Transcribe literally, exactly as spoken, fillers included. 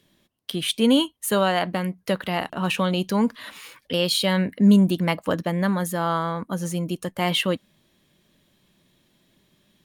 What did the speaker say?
kis tini, szóval ebben tökre hasonlítunk, és mindig megvolt bennem az a, az, az indítatás, hogy